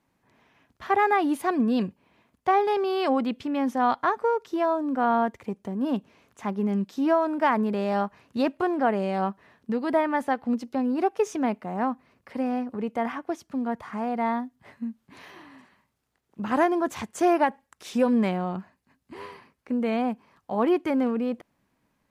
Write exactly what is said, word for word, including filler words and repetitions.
팔일이삼님, 딸내미 옷 입히면서 아구 귀여운 것 그랬더니 자기는 귀여운 거 아니래요. 예쁜 거래요. 누구 닮아서 공주병이 이렇게 심할까요? 그래, 우리 딸 하고 싶은 거 다 해라. 말하는 것 자체가 귀엽네요. 근데 어릴 때는 우리